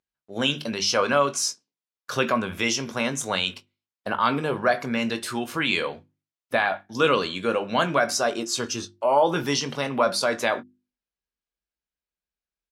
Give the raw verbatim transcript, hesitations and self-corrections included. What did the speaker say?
link in the show notes. Click on the Vision Plans link, and I'm going to recommend a tool for you that literally you go to one website, it searches all the Vision Plan websites at